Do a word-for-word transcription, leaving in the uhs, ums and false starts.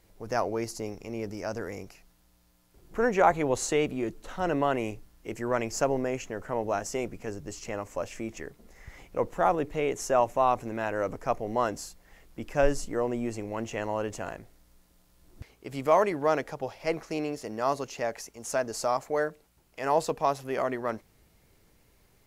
without wasting any of the other ink. Printer Jockey will save you a ton of money if you're running sublimation or Chromoblast ink because of this channel flush feature. It'll probably pay itself off in the matter of a couple months because you're only using one channel at a time. If you've already run a couple head cleanings and nozzle checks inside the software, and also possibly already run